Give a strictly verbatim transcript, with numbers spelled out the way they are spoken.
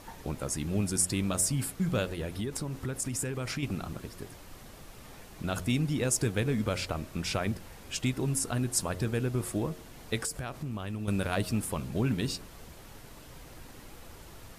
und das Immunsystem massiv überreagiert und plötzlich selber Schäden anrichtet. Nachdem die erste Welle überstanden scheint, steht uns eine zweite Welle bevor? Expertenmeinungen reichen von mulmig